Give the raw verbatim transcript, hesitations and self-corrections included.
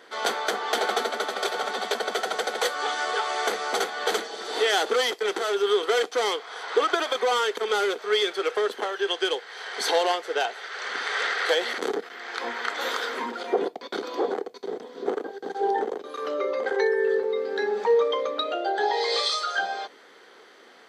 Yeah, three into the paradiddle, very strong. A little bit of a grind coming out of the three into the first paradiddle diddle. Just hold on to that. Okay?